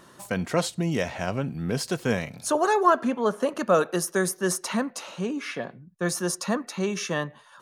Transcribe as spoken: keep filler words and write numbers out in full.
And trust me, you haven't missed a thing. So what I want people to think about is there's this temptation. There's this temptation